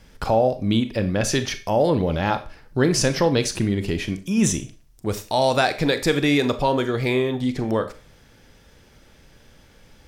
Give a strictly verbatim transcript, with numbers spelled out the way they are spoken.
Call, meet, and message all in one app, RingCentral makes communication easy. With all that connectivity in the palm of your hand, you can work